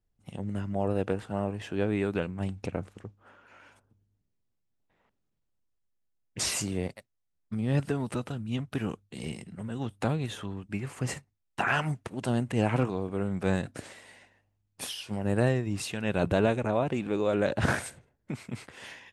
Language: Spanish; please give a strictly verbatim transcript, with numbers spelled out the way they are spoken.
Es un amor de persona, bro, y subía videos del Minecraft, bro. Sí, eh, a mí me había gustado también, pero eh, no me gustaba que sus videos fuesen tan putamente largos, pero en plan, su manera de edición era darle a grabar y luego a la...